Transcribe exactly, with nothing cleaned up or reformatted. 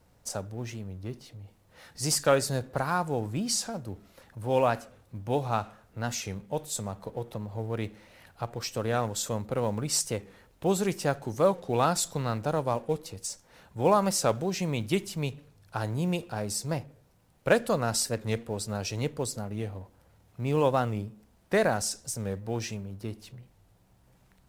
sa Božími deťmi. Získali sme právo výsadu volať Boha našim Otcom, ako o tom hovorí apoštol Ján vo svojom prvom liste. Pozrite, akú veľkú lásku nám daroval Otec. Voláme sa Božími deťmi a nimi aj sme. Preto nás svet nepozná, že nepoznal jeho. Milovaní, teraz sme Božími deťmi.